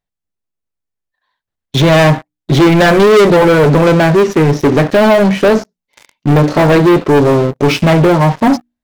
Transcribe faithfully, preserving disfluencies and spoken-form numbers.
J'ai un, j'ai une amie dont le, dont le mari, c'est, c'est exactement la même chose. Il a travaillé pour, euh, pour Schneider en France.